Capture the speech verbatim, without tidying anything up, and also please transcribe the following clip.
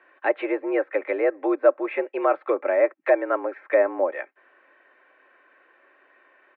А через несколько лет будет запущен и морской проект «Каменномысское море».